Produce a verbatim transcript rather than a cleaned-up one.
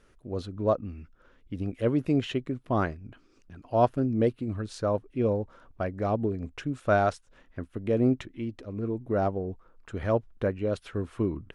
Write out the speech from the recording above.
was a glutton, eating everything she could find, and often making herself ill by gobbling too fast and forgetting to eat a little gravel to help digest her food.